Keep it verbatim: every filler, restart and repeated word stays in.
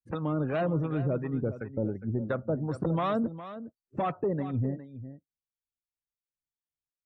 मुसलमान गैर मुस्लिम से शादी नहीं कर सकता लड़की से जब तक मुसलमान फाटे नहीं है।